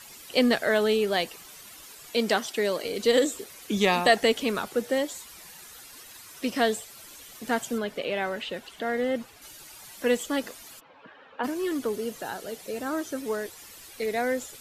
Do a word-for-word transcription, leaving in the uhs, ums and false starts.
in the early, like, industrial ages yeah. that they came up with this. Because that's when, like, the eight-hour shift started. But it's like, I don't even believe that. Like, eight hours of work, eight hours